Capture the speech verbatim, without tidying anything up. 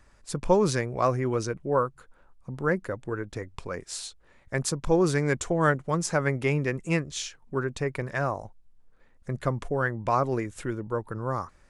Supposing, while he was at work, a breakup were to take place, and supposing the torrent, once having gained an inch, were to take an ell, and come pouring bodily through the broken rock.